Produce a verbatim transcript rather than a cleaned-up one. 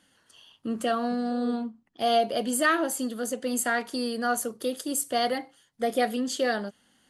Então, é, é bizarro, assim, de você pensar que, nossa, o que que espera daqui a vinte anos?